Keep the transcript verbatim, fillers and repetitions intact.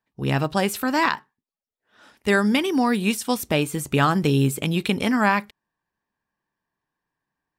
We have a place for that. There are many more useful spaces beyond these, and you can interact